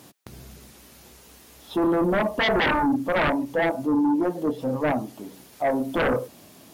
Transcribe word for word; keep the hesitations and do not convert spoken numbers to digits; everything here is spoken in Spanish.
Se le nota la impronta de Miguel de Cervantes, autor